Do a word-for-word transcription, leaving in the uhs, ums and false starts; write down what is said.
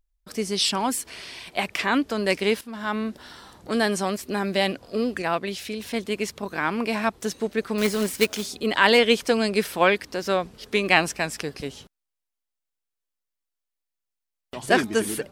diese Chance erkannt und ergriffen haben. Und ansonsten haben wir ein unglaublich vielfältiges Programm gehabt. Das Publikum ist uns wirklich in alle Richtungen gefolgt. Also ich bin ganz, ganz glücklich. Das, das